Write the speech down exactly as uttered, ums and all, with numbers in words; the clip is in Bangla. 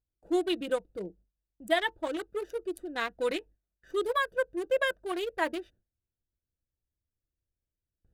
খুবই বিরক্ত যারা ফলপ্রসূ কিছু না করে শুধুমাত্র প্রতিবাদ করেই তাদের